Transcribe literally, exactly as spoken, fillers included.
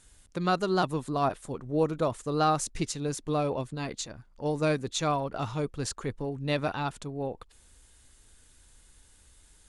The mother-love of Lightfoot warded off the last pitiless blow of nature, although the child, a hopeless cripple, never after walked.